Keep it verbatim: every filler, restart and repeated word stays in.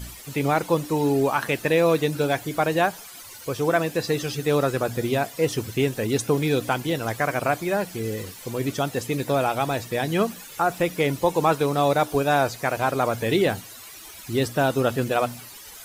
continuar con tu ajetreo yendo de aquí para allá, pues seguramente seis o siete horas de batería es suficiente. Y esto unido también a la carga rápida, que como he dicho antes tiene toda la gama este año, hace que en poco más de una hora puedas cargar la batería. Y esta duración de la batería